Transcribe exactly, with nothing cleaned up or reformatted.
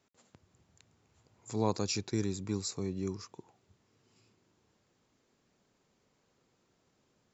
влад а четыре избил свою девушку